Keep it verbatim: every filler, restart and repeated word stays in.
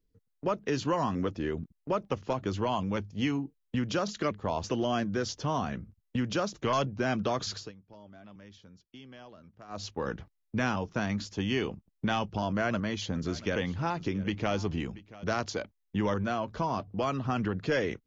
What is wrong with you? What the fuck is wrong with you? You just got crossed the line this time. You just goddamn doxing Palm Animations email and password. Now thanks to you, now Palm Animations is getting hacking because of you. That's it. You are now caught one hundred K.